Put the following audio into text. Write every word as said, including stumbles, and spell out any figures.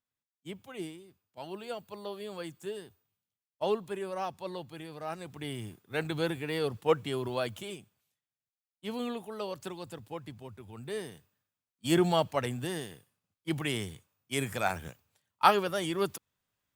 இப்படி பவுலையும் அப்பல்லோவையும் வைத்து பவுல் பெரியவரா அப்பல்லோ பெரியவரான்னு இப்படி ரெண்டு பேருக்கிடையே ஒரு போட்டியை உருவாக்கி இவங்களுக்குள்ள ஒருத்தருக்கு ஒருத்தர் போட்டி போட்டுக்கொண்டு இருமாப்படைந்து இப்படி இருக்கிறார்கள். ஆகவே தான் இருபத்தி